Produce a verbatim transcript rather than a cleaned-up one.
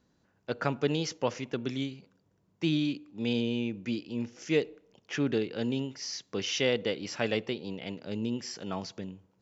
A company's profitability may be inferred through the earnings per share that is highlighted in an earnings announcement